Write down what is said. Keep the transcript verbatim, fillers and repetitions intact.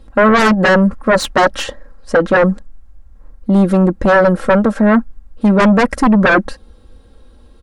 "All right then, Crosspatch," said Jan. Leaving the pail in front of her, he went back to the boat.